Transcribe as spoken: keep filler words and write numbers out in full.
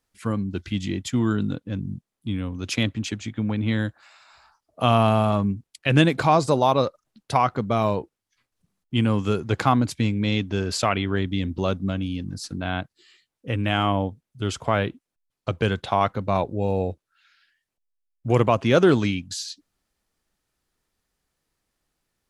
from the P G A Tour and the, and, you know, the championships you can win here. Um, and then it caused a lot of talk about, you know, the, the comments being made, the Saudi Arabian blood money and this and that. And now there's quite a bit of talk about, well, what about the other leagues?